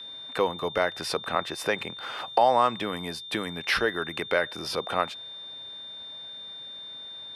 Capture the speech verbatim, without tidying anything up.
go and go back to subconscious thinking. All I'm doing is doing the trigger to get back to the subconscious.